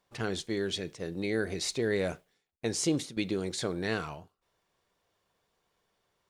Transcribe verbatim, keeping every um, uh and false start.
times veers into near hysteria and seems to be doing so now.